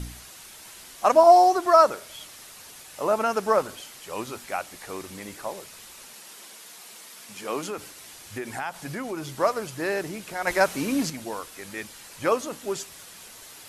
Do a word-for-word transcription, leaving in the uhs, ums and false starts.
Out of all the brothers, eleven other brothers, Joseph got the coat of many colors. Joseph didn't have to do what his brothers did. He kind of got the easy work. And did. Joseph was